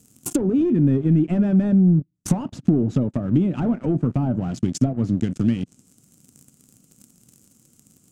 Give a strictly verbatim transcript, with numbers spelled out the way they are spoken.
the lead in the in the M M M props pool so far. Me, I went oh for five last week, so that wasn't good for me.